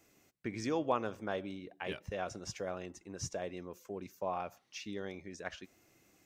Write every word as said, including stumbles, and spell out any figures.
because you're one of maybe eight thousand yeah. Australians in a stadium of forty-five cheering who's actually